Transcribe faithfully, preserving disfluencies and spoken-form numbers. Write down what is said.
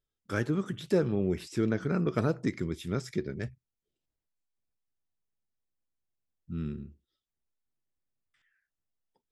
ガイドブック自体ももう必要なくなるのかなっていう気もしますけどね。うん。